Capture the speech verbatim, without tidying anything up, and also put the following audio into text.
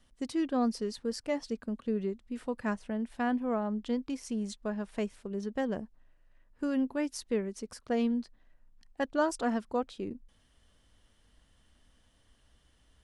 The two dances were scarcely concluded before Catherine found her arm gently seized by her faithful Isabella, who in great spirits exclaimed, "At last I have got you!"